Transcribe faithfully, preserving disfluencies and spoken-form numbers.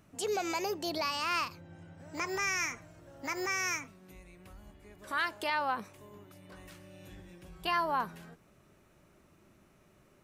जी मम्मा ने दिलाया है। मम्मा मम्मा। हाँ क्या हुआ क्या हुआ?